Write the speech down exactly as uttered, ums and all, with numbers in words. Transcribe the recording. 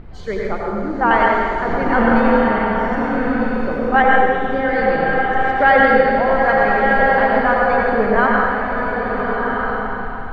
Straight Talking You guys have been amazing. So like, sharing, and subscribing, all that. I cannot thank you enough.